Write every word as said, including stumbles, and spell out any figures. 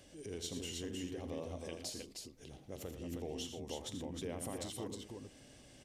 øh, som sociale medier har været her altid, eller i hvert fald hele vores voksenliv. Det er faktisk fundet